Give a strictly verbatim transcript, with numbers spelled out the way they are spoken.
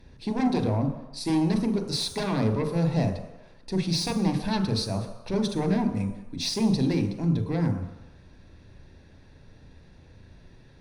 He wandered on, seeing nothing but the sky above her head, till she suddenly found herself close to an opening which seemed to lead underground.